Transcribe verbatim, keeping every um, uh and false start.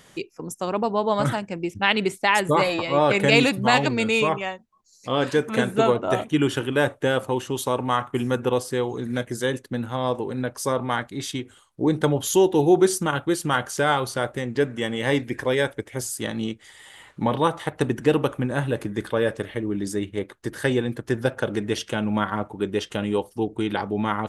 فمستغربه بابا مثلا كان بيسمعني بالساعه ازاي، صح، يعني اه كان كان جاي له دماغ يسمعونا، منين صح. يعني. اه جد كانت بالظبط تقعد اه. تحكي له شغلات تافهة، وشو صار معك بالمدرسة، وانك زعلت من هذا، وانك صار معك اشي وانت مبسوط، وهو بيسمعك بيسمعك ساعة وساعتين. جد يعني هاي الذكريات بتحس يعني مرات حتى بتقربك من اهلك. الذكريات الحلوة اللي زي هيك بتتخيل انت، بتتذكر قديش كانوا معك، وقديش كانوا ياخذوك ويلعبوا معك،